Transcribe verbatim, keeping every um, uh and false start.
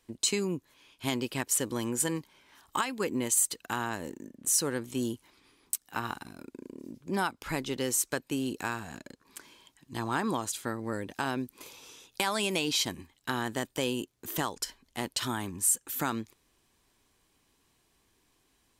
two handicapped siblings, and I witnessed uh, sort of the, uh, not prejudice, but the, uh, now I'm lost for a word, um, alienation uh, that they felt at times from